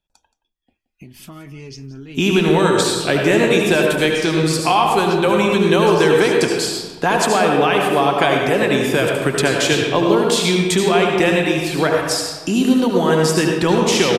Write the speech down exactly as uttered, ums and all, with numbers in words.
in five years in the league. Even worse, identity theft victims often don't even know they're victims. That's why LifeLock Identity Theft Protection alerts you to identity threats, even the ones that don't show